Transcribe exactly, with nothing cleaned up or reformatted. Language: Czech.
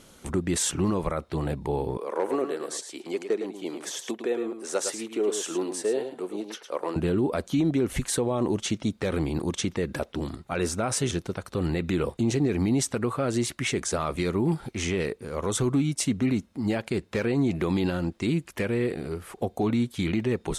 v době slunovratu nebo rovnodennosti některým tím vstupem zasvítilo slunce dovnitř rondelu a tím byl fixován určitý termín, určité datum. Ale zdá se, že to takto nebylo. Inženýr ministr dochází spíše k závěru, že rozhodující byly nějaké terénní dominanty, které v okolí ti lidé